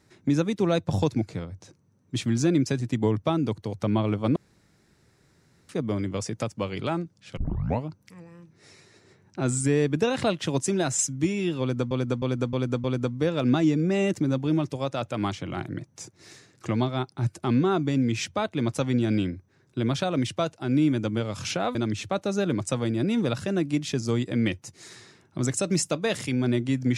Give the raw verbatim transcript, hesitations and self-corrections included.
מזווית אולי פחות מוכרת. בשביל זה נמצאת איתי באולפן דוקטור תמר לבנון, באוניברסיטת בר אילן. שלום. אז בדרך כלל כשרוצים להסביר או לדבר, לדבר, לדבר, לדבר, לדבר על מהי אמת, מדברים על תורת ההתאמה של האמת. כלומר, ההתאמה בין משפט למצב עניינים. למשל, המשפט אני מדבר עכשיו, בין המשפט הזה למצב העניינים, ולכן נגיד שזוהי אמת. אבל זה קצת מסתבך אם אני אגיד